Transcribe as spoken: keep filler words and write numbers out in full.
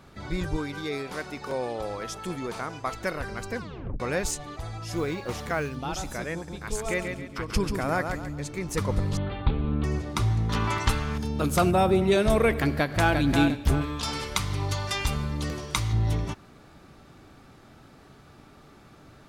Bilbo Hiria Irratiko estudioetan bazterrak nazten. Kolez, zuei euskal musikaren azken atxurkadak eskaintzeko prest. Dantzan da bilen horrek hankakarin ditu.